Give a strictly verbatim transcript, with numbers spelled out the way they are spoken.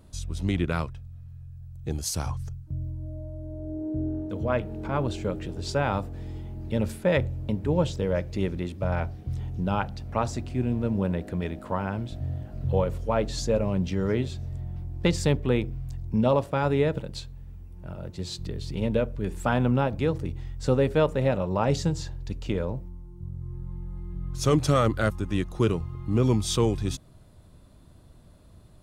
was meted out in the South. The white power structure of the South, in effect, endorsed their activities by not prosecuting them when they committed crimes, or if whites sat on juries, they simply nullify the evidence. Uh, just, just end up with find them not guilty. So they felt they had a license to kill. Sometime after the acquittal, Milam sold his